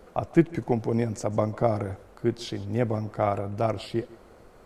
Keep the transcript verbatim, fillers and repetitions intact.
atât pe componența bancară, cât și nebancară, dar și